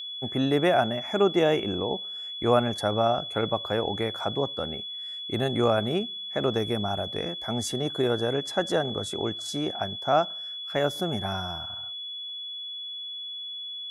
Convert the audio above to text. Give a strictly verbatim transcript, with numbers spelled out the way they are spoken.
빌립의 아내 헤로디아의 일로 요한을 잡아 결박하여 옥에 가두었더니 이는 요한이 헤로데에게 말하되 당신이 그 여자를 차지한 것이 옳지 않다 하였음이라.